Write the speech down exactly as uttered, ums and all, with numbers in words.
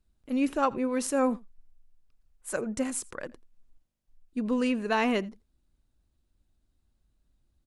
And you thought we were so, so desperate. You believed that I had